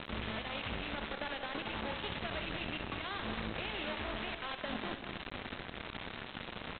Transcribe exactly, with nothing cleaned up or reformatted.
एक कीमत पता लगाने की कोशिश कर रही है कि क्या इन लोगों से आतंकित